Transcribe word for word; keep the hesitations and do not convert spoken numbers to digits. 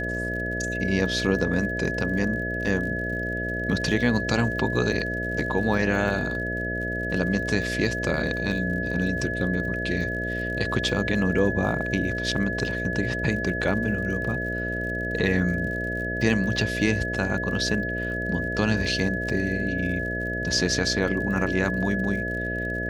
Sí, absolutamente. También em, me gustaría que me contaras un poco de, de cómo era el ambiente de fiesta en, en el intercambio, porque he escuchado que en Europa, y especialmente la gente que está de intercambio en Europa, em, tienen mucha fiesta, conocen montones de gente y no sé, se hace alguna realidad muy, muy